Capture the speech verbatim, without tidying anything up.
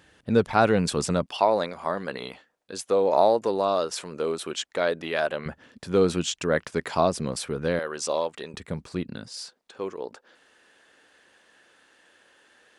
and the patterns was an appalling harmony, as though all the laws from those which guide the atom to those which direct the cosmos were there resolved into completeness, totaled.